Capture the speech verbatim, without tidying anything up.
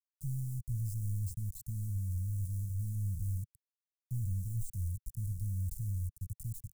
Next day, I made it home again. Eating ghostly through the damn toilet to the kitchen.